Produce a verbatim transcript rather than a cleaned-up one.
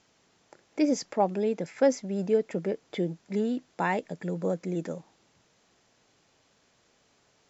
this is probably the first video tribute to Lee by a global leader